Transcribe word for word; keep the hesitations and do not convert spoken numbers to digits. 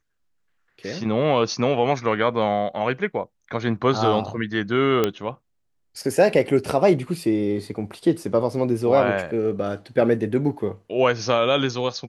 Ok. Sinon, euh, sinon vraiment, je le regarde en, en replay, quoi. Quand j'ai une pause euh, entre Ah. midi et deux, euh, tu vois. Parce que c'est vrai qu'avec le travail, du coup, c'est c'est compliqué. C'est pas forcément des horaires où tu Ouais. peux bah, te permettre d'être debout, quoi. Ouais, c'est ça. Là, les horaires sont